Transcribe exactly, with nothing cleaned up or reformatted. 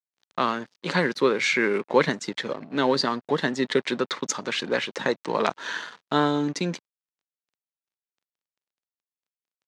啊，一开始做的是国产汽车，那我想国产汽车值得吐槽的实在是太多了。嗯，今天